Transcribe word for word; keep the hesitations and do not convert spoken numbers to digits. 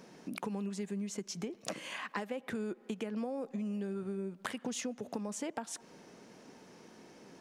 comment nous est venue cette idée, avec euh, également une euh, précaution pour commencer, parce que